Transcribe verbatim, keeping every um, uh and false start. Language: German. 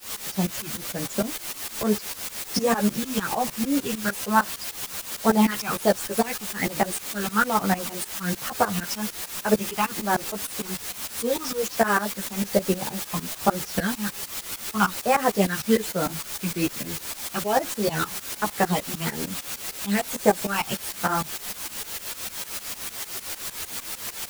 passieren könnte. Und die haben ihm ja auch nie irgendwas gemacht. Und er hat ja auch selbst gesagt, dass er eine ganz tolle Mama und einen ganz tollen Papa hatte. Aber die Gedanken waren trotzdem so, so stark, dass er nicht dagegen ankommen konnte. Ja. Und auch er hat ja nach Hilfe gebeten. Er wollte ja abgehalten werden. Er hat sich ja vorher extra